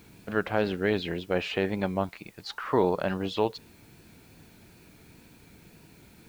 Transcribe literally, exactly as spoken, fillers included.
Advertise razors by shaving a monkey. It's cruel and results